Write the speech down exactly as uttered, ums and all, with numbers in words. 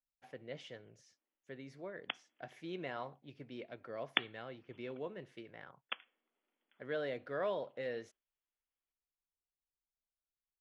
definitions for these words. A female, you could be a girl female, you could be a woman female. And really, a girl is